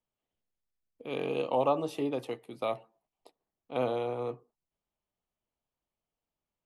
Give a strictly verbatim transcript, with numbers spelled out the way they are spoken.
Eee, oranın şeyi de çok güzel. Eee